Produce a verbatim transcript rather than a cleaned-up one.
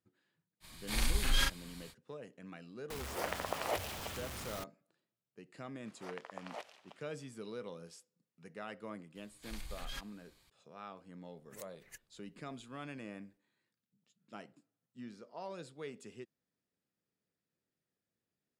then you move, and then you make the play. And my littlest guy steps up, they come into it, and because he's the littlest, the guy going against him thought, I'm going to plow him over. Right. So he comes running in, like, uses all his weight to hit